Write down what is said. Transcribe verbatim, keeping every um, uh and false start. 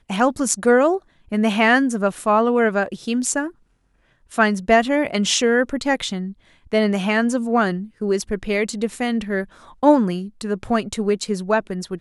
A helpless girl in the hands of a follower of ahimsa finds better and surer protection than in the hands of one who is prepared to defend her only to the point to which his weapons would